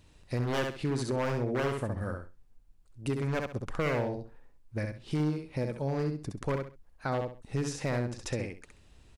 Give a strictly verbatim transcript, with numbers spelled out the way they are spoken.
and yet he was going away from her, giving up the pearl that he had only to put out his hand to take.